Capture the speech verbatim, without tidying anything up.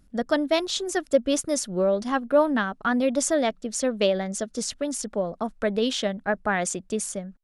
The conventions of the business world have grown up under the selective surveillance of this principle of predation or parasitism.